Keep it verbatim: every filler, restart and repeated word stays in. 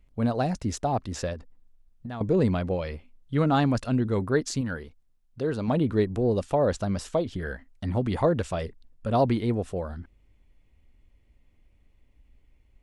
When at last he stopped, he said, "Now, Billy, my boy, you and I must undergo great scenery. There's a mighty great bull of the forest I must fight here, and he'll be hard to fight, but I'll be able for him."